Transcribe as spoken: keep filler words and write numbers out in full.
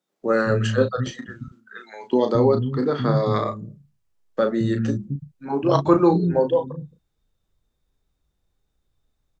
ومش هيقدر يشيل الموضوع دوت وكده ف... فبيبتدي الموضوع كله الموضوع